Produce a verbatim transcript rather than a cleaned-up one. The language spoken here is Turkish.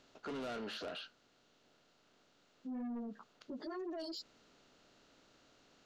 hakkını vermişler. Hmm.